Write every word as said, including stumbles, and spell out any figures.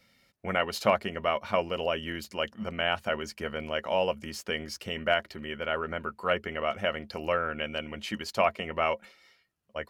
when I was talking about how little I used, like, the math I was given, like, all of these things came back to me that I remember griping about having to learn. And then when she was talking about, like,